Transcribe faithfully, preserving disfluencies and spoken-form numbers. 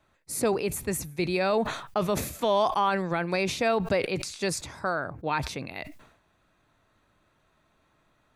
So it's this video of a full-on runway show, but it's just her watching it.